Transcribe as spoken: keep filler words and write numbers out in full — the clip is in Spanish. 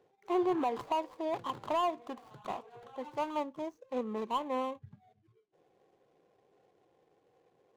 El embalsarse atrae turistas, especialmente en verano.